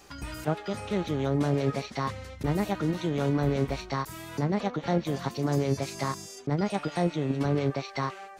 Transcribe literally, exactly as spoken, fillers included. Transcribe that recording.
ろっぴゃくきゅうじゅうよんまんえんでした。ななひゃくにじゅうよんまんえんでした。ななひゃくさんじゅうはちまんえんでした。ななひゃくさんじゅうにまんえんでした。